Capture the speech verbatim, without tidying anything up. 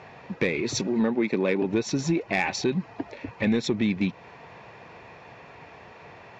base. Remember, we could label this as the acid, and this will be the